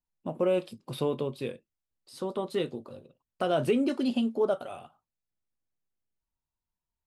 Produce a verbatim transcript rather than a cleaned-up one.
まあ、これ結構相当強い。相当強い効果だけど。ただ、全力に変更だから、